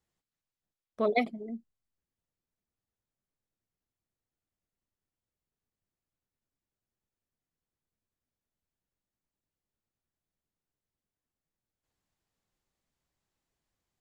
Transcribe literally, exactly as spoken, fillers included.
Boleh, boleh.